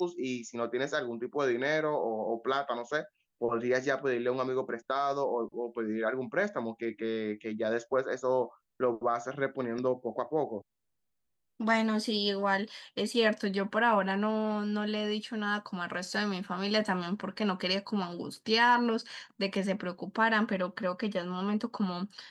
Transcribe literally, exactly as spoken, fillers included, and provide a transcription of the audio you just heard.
y si no tienes algún tipo de dinero o, o plata, no sé, podrías ya pedirle a un amigo prestado o, o pedir algún préstamo que, que, que ya después eso lo vas reponiendo poco a poco. Bueno, sí, igual es cierto, yo por ahora no, no le he dicho nada como al resto de mi familia también porque no quería como angustiarlos, de que se preocuparan, pero creo que ya es momento como